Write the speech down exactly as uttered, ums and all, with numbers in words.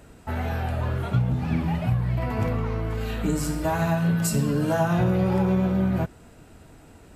Is not to love.